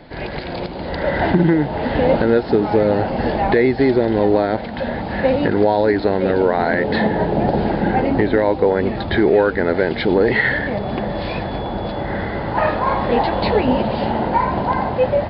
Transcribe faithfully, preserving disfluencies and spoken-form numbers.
And this is uh, Daisy's on the left and Wally's on the right. These are all going to Oregon eventually. They took treats.